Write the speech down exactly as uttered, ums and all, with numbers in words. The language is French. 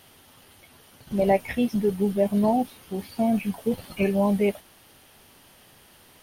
Mais la crise de gouvernance au sein du groupe est loin d'être